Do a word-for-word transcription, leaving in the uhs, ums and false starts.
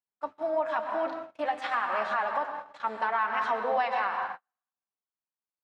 ก็พูดค่ะพูดทีละฉากเลยค่ะแล้วก็ทำตารางให้เขาด้วยค่ะ